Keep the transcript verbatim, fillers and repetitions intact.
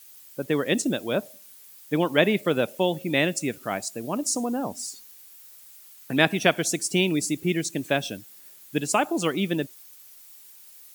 that they were intimate with. They weren't ready for the full humanity of Christ. They wanted someone else. In Matthew chapter sixteen, we see Peter's confession. The disciples are even